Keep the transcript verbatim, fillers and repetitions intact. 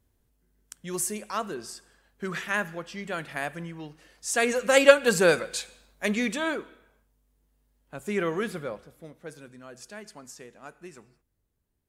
You will see others who have what you don't have, and you will say that they don't deserve it, and you do. Uh, Theodore Roosevelt, a former president of the United States, once said, uh, these are